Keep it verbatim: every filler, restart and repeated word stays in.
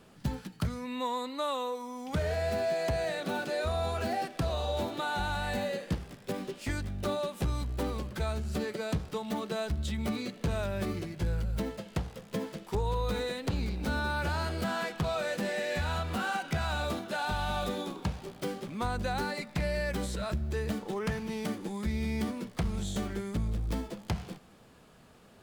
雲の上まで俺とお前ひゅっと吹く風が友達みたいだ声にならない声で山が歌うまだいけるさって俺にウインクする